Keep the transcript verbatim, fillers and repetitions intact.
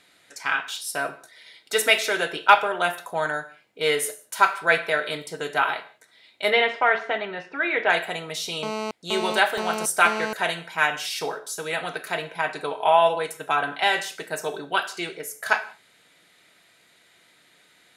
attached. So just make sure that the upper left corner is tucked right there into the die. And then as far as sending this through your die cutting machine, you will definitely want to stop your cutting pad short. So we don't want the cutting pad to go all the way to the bottom edge, because what we want to do is cut